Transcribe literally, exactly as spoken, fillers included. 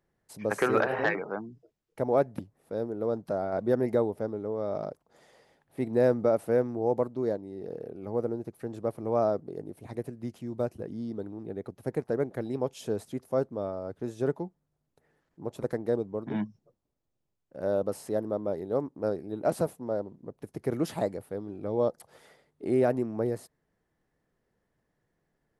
مش فاكر بس له اي فاهم، حاجه، فاهم. كمؤدي فاهم اللي هو انت بيعمل جو، فاهم اللي هو في جنان بقى فاهم. وهو برضو يعني اللي هو ذا لوناتيك فرنج بقى، فاللي هو يعني في الحاجات الدي كيو بقى تلاقيه مجنون يعني. كنت فاكر تقريبا كان ليه ماتش ستريت فايت مع كريس جيريكو، الماتش ده كان جامد برضو. مم. آه بس يعني ما, ما يعني هو ما للاسف ما, ما بتفتكرلوش حاجه، فاهم اللي هو ايه يعني مميز